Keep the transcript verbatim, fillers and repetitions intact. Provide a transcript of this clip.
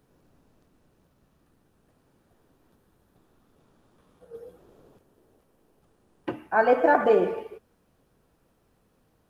A letra B.